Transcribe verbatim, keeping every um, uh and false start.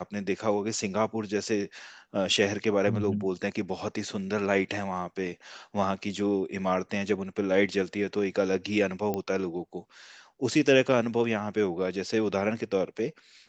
आपने देखा होगा कि सिंगापुर जैसे अ, शहर के बारे में लोग हम्म। बोलते हैं कि बहुत ही सुंदर लाइट है वहां पे। वहां की जो इमारतें हैं, जब उन पे लाइट जलती है तो एक अलग ही अनुभव होता है लोगों को। उसी तरह का अनुभव यहाँ पे होगा। जैसे उदाहरण के तौर पे